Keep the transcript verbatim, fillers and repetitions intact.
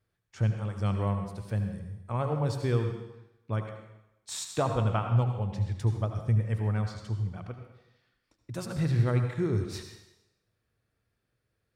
Trent Alexander-Arnold's defending. And I almost feel like stubborn about not wanting to talk about the thing that everyone else is talking about, but it doesn't appear to be very good.